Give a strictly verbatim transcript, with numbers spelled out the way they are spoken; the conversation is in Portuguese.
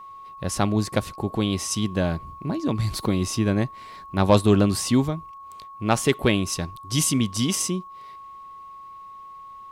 Essa música ficou conhecida, mais ou menos conhecida, né? Na voz do Orlando Silva. Na sequência, Disse-me Disse,